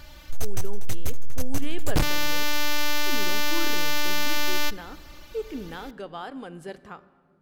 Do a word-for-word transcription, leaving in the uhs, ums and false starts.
پھولوں کے پورے برتن میں کیڑوں کو رینگتے ہوئے دیکھنا ایک ناگوار منظر تھا۔